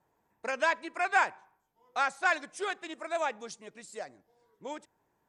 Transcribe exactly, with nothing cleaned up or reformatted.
Продать, не продать. А Сталин говорит, что это ты не продавать будешь мне, крестьянин? Мы